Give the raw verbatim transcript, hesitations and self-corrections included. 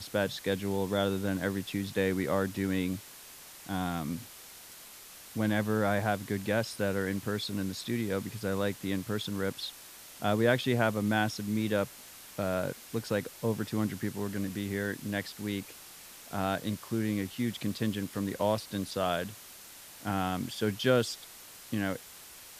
dispatch schedule, rather than every Tuesday, we are doing, um, whenever I have good guests that are in person in the studio, because I like the in-person rips. Uh, we actually have a massive meetup. Uh, looks like over two hundred people are going to be here next week, uh, including a huge contingent from the Austin side. Um, so just, you know,